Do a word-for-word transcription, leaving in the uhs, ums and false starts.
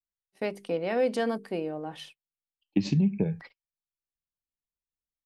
Fet geliyor ve cana kıyıyorlar. Kesinlikle.